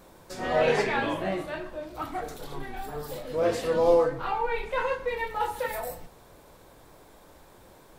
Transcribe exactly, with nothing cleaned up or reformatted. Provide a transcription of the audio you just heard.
Bless the Lord. Oh, we got it in myself.